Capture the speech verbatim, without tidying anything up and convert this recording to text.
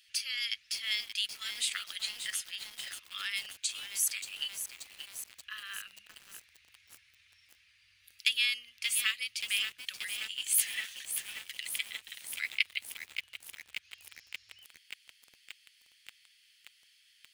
To, to Deep Love Astrology this week on Tuesday, um, and decided to make Dorothy's.